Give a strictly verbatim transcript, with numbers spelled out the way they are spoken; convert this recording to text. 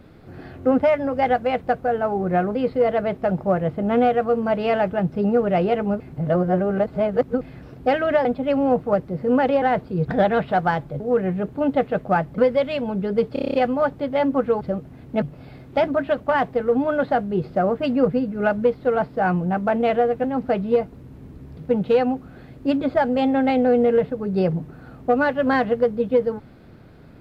L'inferno che era aperto a quell'ora, l'Uliso era aperto ancora, se non era per Mariella che la signora, era da nulla sede. E allora lanceremo fuori, se Mariella sì, dalla nostra parte, ora tre punto tre quattro, vedremo giudice a morte tempo rosso. Tempo tre quattro, il mondo si è visto, o figlio figlio l'ha visto lasciamo, una bandiera che non faceva, pensiamo, io di San Benno noi non le scogliamo. O madre madre che dice